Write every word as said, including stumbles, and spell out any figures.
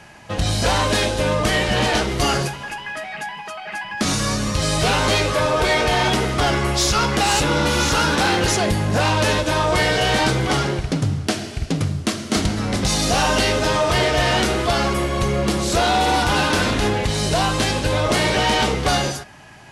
Darling, go and have fun. Darling, go and have fun. Somebody, somebody say, darling, go and have fun. Darling, go and have fun. So, darling, go and have fun.